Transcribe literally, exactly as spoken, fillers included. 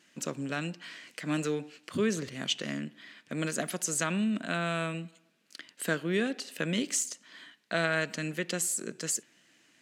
uns auf dem Land, kann man so Brösel herstellen. Wenn man das einfach zusammen äh, verrührt, vermixt, äh, dann wird das, das